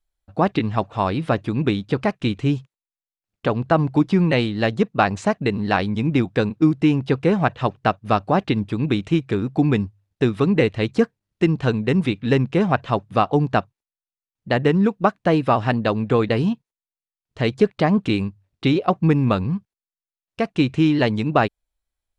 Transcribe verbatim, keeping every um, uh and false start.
Quá trình học hỏi và chuẩn bị cho các kỳ thi. Trọng tâm của chương này là giúp bạn xác định lại những điều cần ưu tiên cho kế hoạch học tập và quá trình chuẩn bị thi cử của mình, từ vấn đề thể chất, tinh thần đến việc lên kế hoạch học và ôn tập. Đã đến lúc bắt tay vào hành động rồi đấy. Thể chất tráng kiện, trí óc minh mẫn. Các kỳ thi là những bài